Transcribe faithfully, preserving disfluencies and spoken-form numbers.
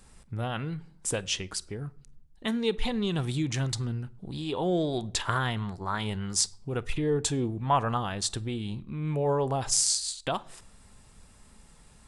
Then, said Shakespeare, in the opinion of you gentlemen, we old-time lions would appear to modern eyes to be more or less stuff?